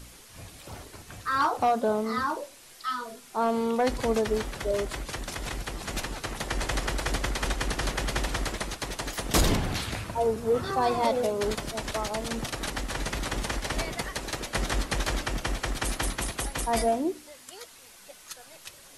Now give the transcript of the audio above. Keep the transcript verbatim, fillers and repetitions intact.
Ow. Hold on. Ow. Ow. Um, recorded these days. I wish oh. I had a reset button. Pardon?